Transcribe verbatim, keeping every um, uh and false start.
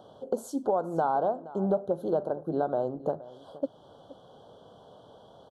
e si può andare in doppia fila tranquillamente.